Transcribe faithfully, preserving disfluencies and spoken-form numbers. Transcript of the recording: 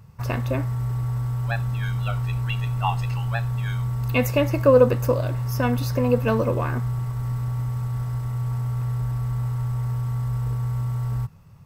center. Web new loading reading article web new. It's going to take a little bit to load, so I'm just going to give it a little while.